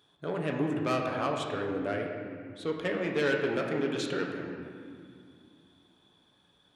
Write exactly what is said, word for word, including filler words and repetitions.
No one had moved about the house during the night, so apparently there had been nothing to disturb him.